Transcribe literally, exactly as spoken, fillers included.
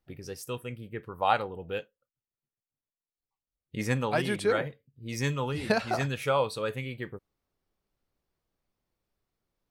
because I still think he could provide a little bit. He's in the league, I do too. Right? He's in the league. Yeah. He's in the show, so I think he could provide.